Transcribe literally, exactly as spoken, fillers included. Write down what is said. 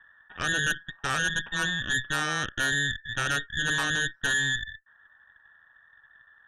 eine Frage bekommen, und zwar, ähm, war das Ihre Meinung, denn